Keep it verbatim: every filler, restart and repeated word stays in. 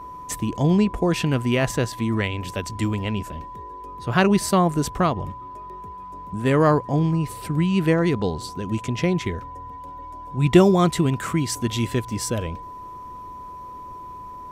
It's the only portion of the S S V range that's doing anything. So how do we solve this problem? There are only three variables that we can change here. We don't want to increase the G fifty setting.